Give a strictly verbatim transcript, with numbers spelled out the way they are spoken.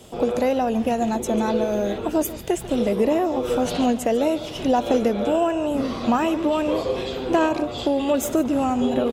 Locul trei la Olimpiada Națională a fost destul de greu, au fost mulți elevi, la fel de buni, mai buni, dar cu mult studiu am reușit.